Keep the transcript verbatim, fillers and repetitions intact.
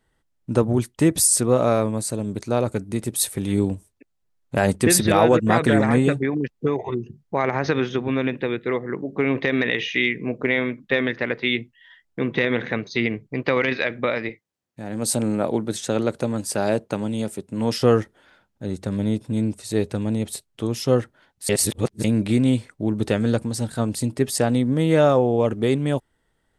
ده والتبس بقى مثلا بيطلع لك قد ايه تبس في اليوم؟ يعني التبس التبس بقى بيعوض بيطلع معاك على اليومية؟ حسب يوم الشغل وعلى حسب الزبون اللي انت بتروح له. ممكن يوم تعمل عشرين، ممكن يوم تعمل تلاتين، يوم تعمل خمسين، انت ورزقك بقى دي. يعني مثلا اقول بتشتغل لك تمن ساعات، تمانية في اتناشر، ادي تمانية، اتنين في زي تمانية بستاشر، ستين جنيه. قول بتعمل لك مثلا خمسين تبس، يعني مية واربعين، مية.